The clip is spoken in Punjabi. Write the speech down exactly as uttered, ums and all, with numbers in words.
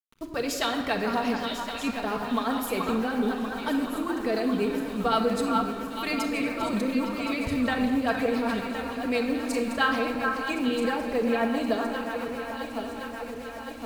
ਪਰੇਸ਼ਾਨ ਕਰ ਰਿਹਾ ਹੈ ਕਿ ਤਾਪਮਾਨ ਸੈਟਿੰਗਾਂ ਨੂੰ ਅਨੁਕੂਲ ਕਰਨ ਦੇ ਬਾਵਜੂਦ ਫ੍ਰਿਜ ਮੇਰੇ ਭੋਜਨ ਨੂੰ ਕਿਵੇਂ ਠੰਡਾ ਨਹੀਂ ਰੱਖ ਰਿਹਾ ਹੈ। ਮੈਨੂੰ ਚਿੰਤਾ ਹੈ ਕਿ ਮੇਰਾ ਕਰਿਆਨੇ ਦਾ